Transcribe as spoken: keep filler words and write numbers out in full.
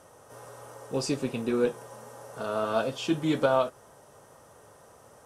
We'll see if we can do it. Uh, it should be about